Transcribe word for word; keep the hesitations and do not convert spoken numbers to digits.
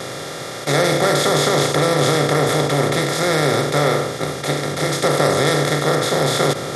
E aí, quais são os seus planos aí para o futuro? O que, que você está que, que que você tá fazendo? Que, quais são os seus